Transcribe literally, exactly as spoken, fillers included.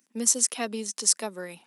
Missus Kebby's discovery.